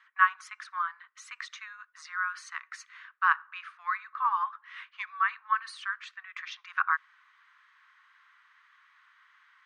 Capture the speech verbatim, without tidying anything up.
nine six one, six two zero six. But before you call, you might want to search the Nutrition Diva art.